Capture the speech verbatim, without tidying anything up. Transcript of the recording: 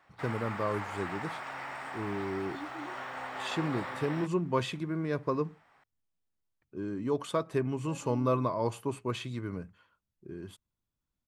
Muhtemelen daha ucuza gelir. Ee, şimdi Temmuz'un başı gibi mi yapalım? Ee, yoksa Temmuz'un sonlarına Ağustos başı gibi mi? Ee,